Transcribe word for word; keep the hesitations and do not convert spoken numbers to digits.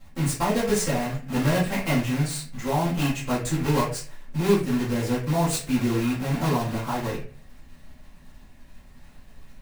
In spite of the sand, the military engines, drawn each by two bullocks, moved in the desert more speedily than along the highway.